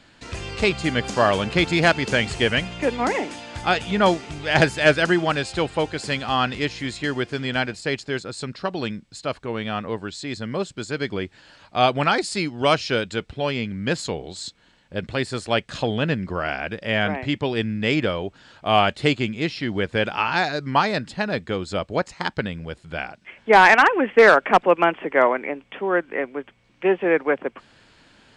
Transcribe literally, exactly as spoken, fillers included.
Katie McFarland. Katie, happy Thanksgiving. Good morning. Uh, you know, as as everyone is still focusing on issues here within the United States, there's uh, some troubling stuff going on overseas. And most specifically, uh, when I see Russia deploying missiles in places like Kaliningrad and right. people in NATO uh, taking issue with it, I, my antenna goes up. What's happening with that? Yeah, and I was there a couple of months ago and, and toured and was visited with the